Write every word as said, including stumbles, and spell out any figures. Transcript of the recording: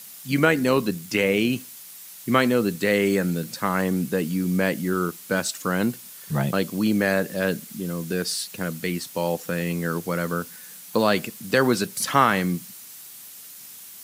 you might know the day, you might know the day and the time that you met your best friend. Right. Like we met at, you know, this kind of baseball thing or whatever. But like there was a time